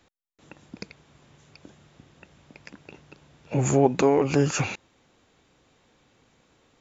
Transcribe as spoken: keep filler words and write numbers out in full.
водолей